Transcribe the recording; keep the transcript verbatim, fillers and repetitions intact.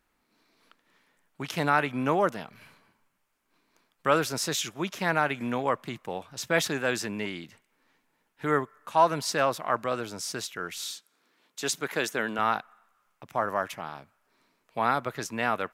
We cannot ignore them. Brothers and sisters, we cannot ignore people, especially those in need, who are, call themselves our brothers and sisters just because they're not a part of our tribe. Why? Because now they're